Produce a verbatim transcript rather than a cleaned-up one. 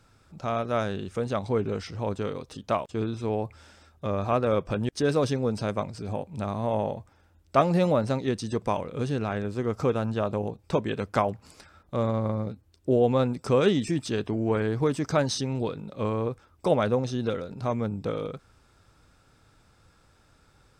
他在分享会的时候就有提到，就是说，呃，他的朋友接受新闻采访之后，然后当天晚上业绩就爆了，而且来的这个客单价都特别的高。呃，我们可以去解读为会去看新闻而购买东西的人，他们的